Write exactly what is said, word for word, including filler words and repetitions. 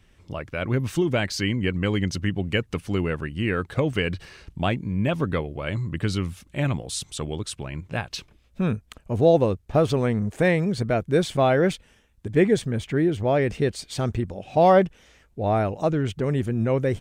Like that, we have a flu vaccine, yet millions of people get the flu every year. COVID might never go away because of animals, so we'll explain that. Hmm. Of all the puzzling things about this virus, the biggest mystery is why it hits some people hard, while others don't even know they